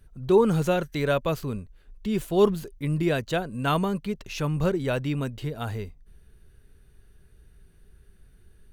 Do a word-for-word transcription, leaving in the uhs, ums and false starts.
दोन हजार तेरा पासून ती फोर्ब्स इंडियाच्या नामांकित शंभर यादीमध्ये आहे.